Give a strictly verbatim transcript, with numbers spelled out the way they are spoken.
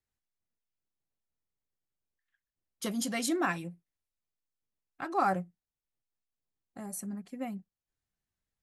Dia vinte e dois de maio. Agora. É, semana que vem.